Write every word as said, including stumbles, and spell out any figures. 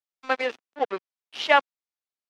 uma mesa pública, chama